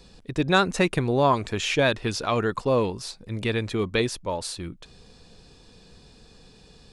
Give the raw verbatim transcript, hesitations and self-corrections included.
It did not take him long to shed his outer clothes and get into a baseball suit.